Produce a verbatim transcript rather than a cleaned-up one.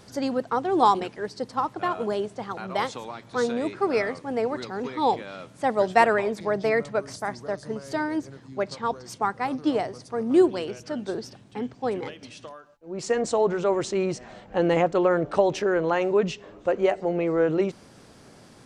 City with other lawmakers to talk about ways to help uh, vets like to find say, new careers uh, when they return quick, home. Uh, Several veterans were there to express their concerns, which helped spark ideas for new ways to boost employment. We send soldiers overseas and they have to learn culture and language, but yet when we release